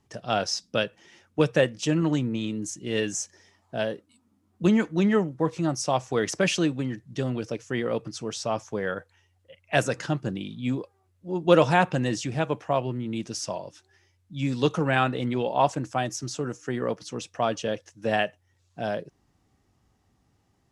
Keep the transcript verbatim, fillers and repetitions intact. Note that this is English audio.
to us. But what that generally means is uh, when you're when you're working on software, especially when you're dealing with like free or open source software, as a company, you what'll happen is you have a problem you need to solve. You look around and you will often find some sort of free or open source project that uh,